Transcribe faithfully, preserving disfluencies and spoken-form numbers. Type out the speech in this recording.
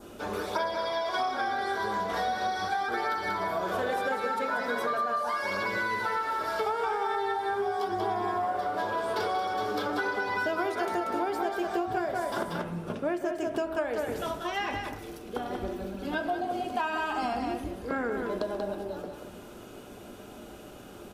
Where's the TikTokers? TikTokers!